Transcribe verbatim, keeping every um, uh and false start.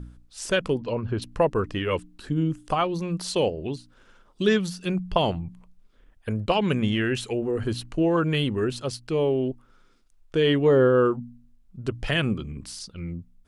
settled on his property of two thousand souls, lives in pomp, and domineers over his poor neighbors as though they were dependents and